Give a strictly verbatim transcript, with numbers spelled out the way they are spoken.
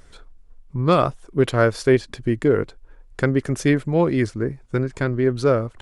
Mirth, which I have stated to be good, can be conceived more easily than it can be observed.